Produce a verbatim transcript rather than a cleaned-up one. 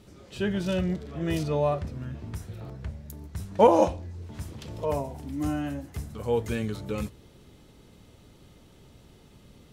Chickenson means a lot to me. Oh! Oh, man. The whole thing is done.